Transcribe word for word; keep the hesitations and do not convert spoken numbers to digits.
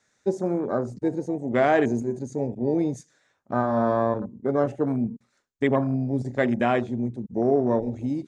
São as letras são vulgares, as letras são ruins, ah, eu não acho que é um tem uma musicalidade muito boa, um ritmo